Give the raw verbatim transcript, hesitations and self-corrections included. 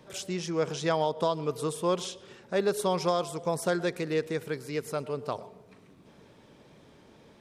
prestígio a região autónoma dos Açores, a Ilha de São Jorge, o concelho da Calheta e a freguesia de Santo Antão.